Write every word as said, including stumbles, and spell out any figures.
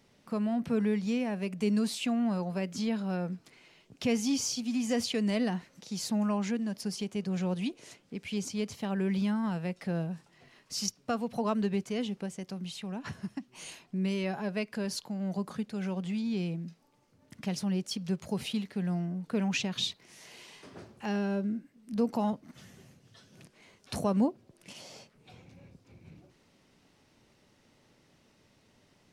comment on peut le lier avec des notions, on va dire, quasi civilisationnelles, qui sont l'enjeu de notre société d'aujourd'hui, et puis essayer de faire le lien avec, euh, si ce n'est pas vos programmes de B T S, je n'ai pas cette ambition-là, mais avec ce qu'on recrute aujourd'hui et quels sont les types de profils que l'on, que l'on cherche. Euh, donc en trois mots.